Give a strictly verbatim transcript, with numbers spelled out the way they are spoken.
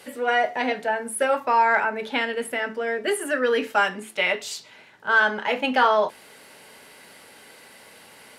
This is what I have done so far on the Canada sampler. This is a really fun stitch. Um, I think I'll